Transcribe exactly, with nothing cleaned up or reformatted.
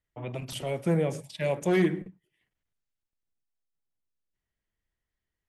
ده انتوا شياطين يا اسطى، شياطين.